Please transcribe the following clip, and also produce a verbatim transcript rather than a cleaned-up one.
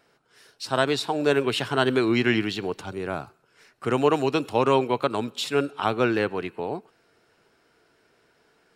사람이 성내는 것이 하나님의 의를 이루지 못함이라. 그러므로 모든 더러운 것과 넘치는 악을 내버리고